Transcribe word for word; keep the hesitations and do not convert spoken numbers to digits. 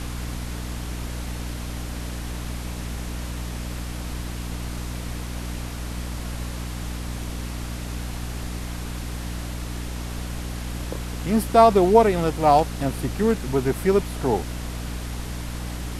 Install the water inlet valve and secure it with a Phillips screw.